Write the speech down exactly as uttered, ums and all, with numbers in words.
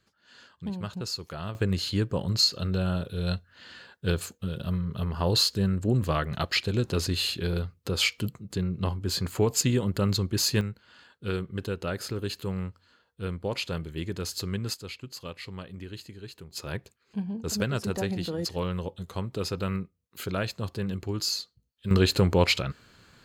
Und ich mache Mhm. das sogar, wenn ich hier bei uns an der äh, äh, f äh, am am Haus den Wohnwagen abstelle, dass ich, äh, das Stück den noch 'n bisschen vorziehe und dann so 'n bisschen, äh, mit der Deichsel Richtung, ähm, Bordstein bewege, dass zumindest das Stützrad schon mal in die richtige Richtung zeigt, Mhm, dass wenn damit er es sich dahin tatsächlich ins dreht. Rollen ro kommt, dass er dann vielleicht noch den Impuls in Richtung Bordstein